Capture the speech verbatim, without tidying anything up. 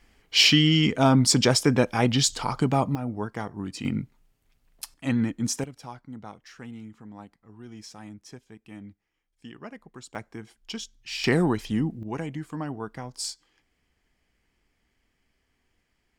she um, suggested that I just talk about my workout routine. And instead of talking about training from like a really scientific and theoretical perspective, just share with you what I do for my workouts.